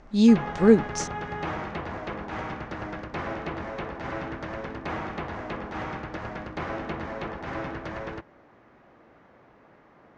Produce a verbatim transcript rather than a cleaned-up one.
You brutes!